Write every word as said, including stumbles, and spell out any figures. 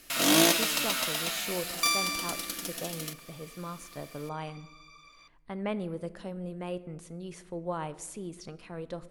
This jockey was sure to scent out the game for his master, the lion, and many with their comely maidens and youthful wives seized and carried off